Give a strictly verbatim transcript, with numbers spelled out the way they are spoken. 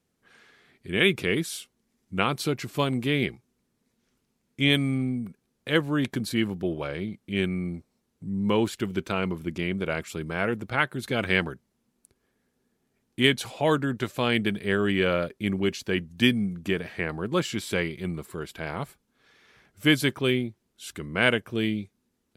In any case, not such a fun game. In every conceivable way, in most of the time of the game that actually mattered, the Packers got hammered. It's harder to find an area in which they didn't get hammered, let's just say in the first half. Physically, schematically,